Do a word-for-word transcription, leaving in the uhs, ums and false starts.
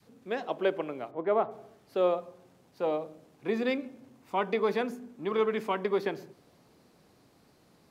மே apply பண்ணுங்க ஓகேவா so so reasoning forty questions, numerical ability forty questions.